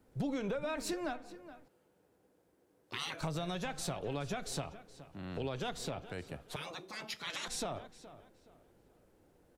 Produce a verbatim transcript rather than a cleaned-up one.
Bugün de versinler. Kazanacaksa, olacaksa, hmm. olacaksa, peki. Sandıktan çıkacaksa.